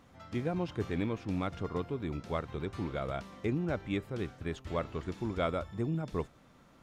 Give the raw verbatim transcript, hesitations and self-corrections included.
Digamos que tenemos un macho roto de un cuarto de pulgada en una pieza de tres cuartos de pulgada de una profundidad